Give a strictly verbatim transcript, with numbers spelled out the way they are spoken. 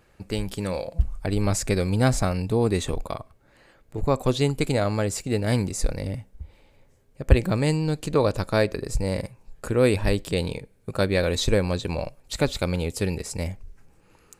運転機能ありますけど、皆さんどうでしょうか？僕は個人的にはあんまり好きでないんですよね。やっぱり画面の輝度が高いとですね、黒い背景に浮かび上がる白い文字もチカチカ目に映るんですね。